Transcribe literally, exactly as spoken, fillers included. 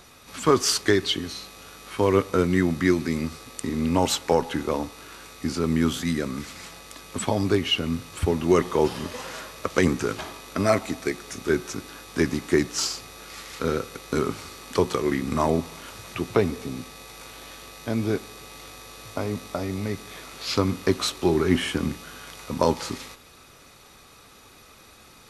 First sketches for a new building in North Portugal is a museum, a foundation for the work of a painter, an architect that dedicates uh, uh, totally now to painting. And uh, I, I make some exploration about